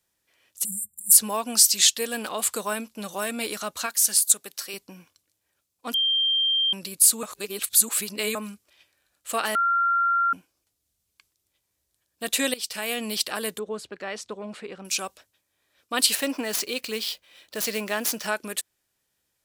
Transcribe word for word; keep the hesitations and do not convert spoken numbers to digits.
Sie morgens die stillen, aufgeräumten Räume ihrer Praxis zu betreten und die Zuhörer vor allem. Natürlich teilen nicht alle Doros Begeisterung für ihren Job. Manche finden es eklig, dass sie den ganzen Tag mit